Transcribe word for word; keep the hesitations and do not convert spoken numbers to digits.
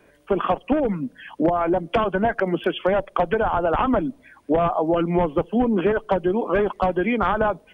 في الخرطوم ولم تعد هناك مستشفيات قادره على العمل والموظفون غير قادرين غير قادرين على